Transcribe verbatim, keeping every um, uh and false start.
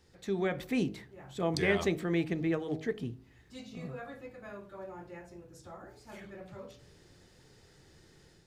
two webbed feet. Yeah. So yeah. dancing for me can be a little tricky. Did you ever think about going on Dancing with the Stars? Have you been approached?